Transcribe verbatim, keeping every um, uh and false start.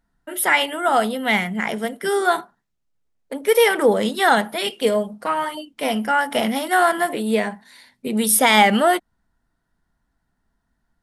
Cũng say nữa rồi nhưng mà lại vẫn cứ vẫn cứ theo đuổi nhờ, thấy kiểu coi càng coi càng thấy nó nó bị à, bị bị xàm á.